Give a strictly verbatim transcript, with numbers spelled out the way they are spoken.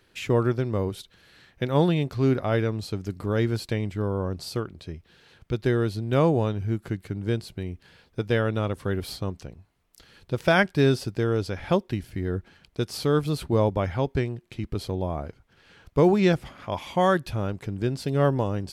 shorter than most, and only include items of the gravest danger or uncertainty. But there is no one who could convince me that they are not afraid of something. The fact is that there is a healthy fear that serves us well by helping keep us alive. But we have a hard time convincing our minds